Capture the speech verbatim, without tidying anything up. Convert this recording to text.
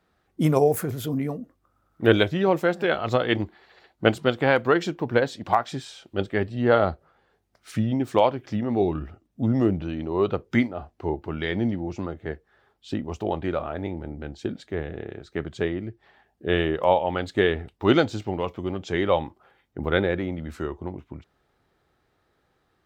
i en overførselsunion. Ja, lad os lige holde fast der. Altså en, man, man skal have Brexit på plads i praksis. Man skal have de her fine, flotte klimamål udmøntet i noget, der binder på, på landeniveau, så man kan se, hvor stor en del af regningen man, man selv skal, skal betale. Øh, og, og man skal på et eller andet tidspunkt også begynde at tale om, jamen, hvordan er det egentlig, vi fører økonomisk politik.